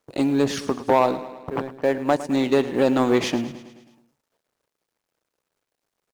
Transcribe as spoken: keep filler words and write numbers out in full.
English football prevented much needed renovation.